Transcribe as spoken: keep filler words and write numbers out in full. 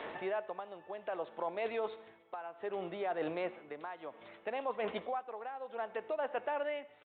cantidad tomando en cuenta los promedios para hacer un día del mes de mayo. Tenemos veinticuatro grados durante toda esta tarde